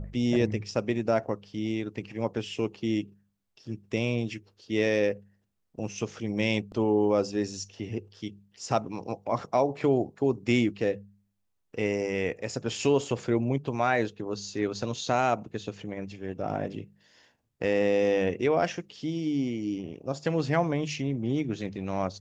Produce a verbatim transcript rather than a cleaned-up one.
terapia, tem que saber lidar com aquilo, tem que vir uma pessoa que, que entende o que é um sofrimento, às vezes, que, que sabe, um- um- algo que eu, que eu odeio, que é, é, essa pessoa sofreu muito mais do que você, você não sabe o que é sofrimento de verdade. É, eu acho que nós temos realmente inimigos entre nós.